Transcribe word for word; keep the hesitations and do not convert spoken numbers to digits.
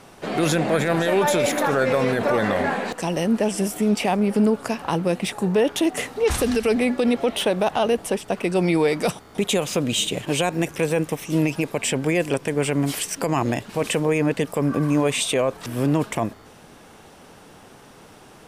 W dużym poziomie uczuć, które do mnie płyną. Kalendarz ze zdjęciami wnuka albo jakiś kubeczek. Nie chcę drogiego, bo nie potrzeba, ale coś takiego miłego. Picie osobiście. Żadnych prezentów innych nie potrzebuję, dlatego że my wszystko mamy. Potrzebujemy tylko miłości od wnucząt.